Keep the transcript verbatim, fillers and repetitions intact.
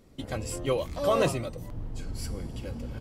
いい感じです。要は変わんないです今と。ちょっとすごい綺麗だったね。